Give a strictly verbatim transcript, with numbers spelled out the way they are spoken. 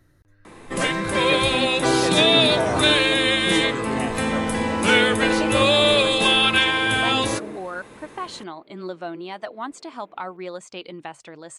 Or professional in Livonia that wants to help our real estate investor listeners.